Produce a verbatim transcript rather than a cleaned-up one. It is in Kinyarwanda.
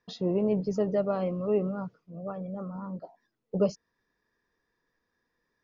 gufasha ibibi n'ibyiza byabaye muri uyu mwaka mu bubanyi n'amahanga ugashyira